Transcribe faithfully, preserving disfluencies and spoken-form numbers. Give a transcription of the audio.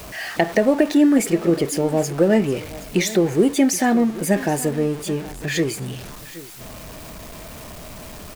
От того, какие мысли крутятся у вас в голове, и что вы тем самым заказываете жизни.